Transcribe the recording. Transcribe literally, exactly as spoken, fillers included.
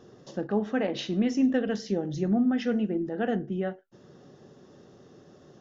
que ofereixi més integracions i amb un major nivell de garantia